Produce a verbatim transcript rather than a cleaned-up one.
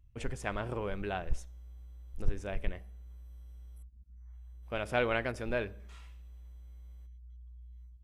mucho que se llama Rubén Blades. No sé si sabes quién es. ¿Conoces alguna canción de él?